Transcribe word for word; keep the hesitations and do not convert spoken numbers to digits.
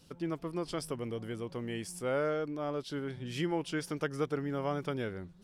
Na pewno często będę odwiedzał to miejsce, no ale czy zimą, czy jestem tak zdeterminowany, to nie wiem.